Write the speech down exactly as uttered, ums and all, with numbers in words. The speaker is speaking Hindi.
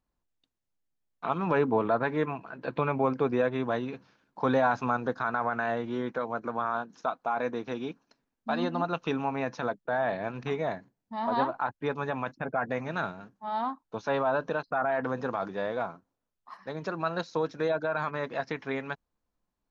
हाँ मैं वही बोल रहा था कि म- तूने बोल तो दिया कि भाई खुले आसमान पे खाना बनाएगी तो मतलब वहां सा- तारे देखेगी। पर ये तो हम्म। मतलब फिल्मों में ही अच्छा लगता है हम, ठीक है। हाँ और जब हाँ असलियत में जब मच्छर काटेंगे ना, हाँ। तो सही बात है, तेरा सारा एडवेंचर भाग जाएगा। लेकिन चल मान ले, सोच ले अगर हमें एक ऐसी ट्रेन में